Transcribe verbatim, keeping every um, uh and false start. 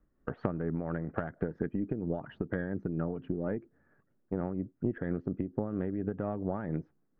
or Sunday morning practice, if you can watch the parents and know what you like, you know, you, you train with some people and maybe the dog whines.